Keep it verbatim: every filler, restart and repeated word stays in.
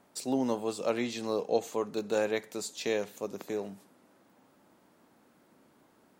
Luna was originally offered the director's chair for the film.